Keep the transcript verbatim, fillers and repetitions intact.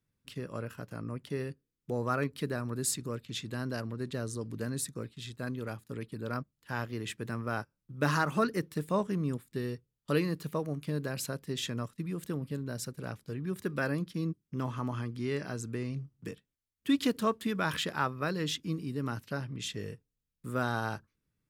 که آره خطرناکه. باورم که در مورد سیگار کشیدن، در مورد جذاب بودن سیگار کشیدن یا رفتاری که دارم تغییرش بدم و به هر حال اتفاقی میفته. حالا این اتفاق ممکنه در سطح شناختی بیفته، ممکنه در سطح رفتاری بیفته، برای اینکه این ناهماهنگی از بین بره. توی کتاب توی بخش اولش این ایده مطرح میشه و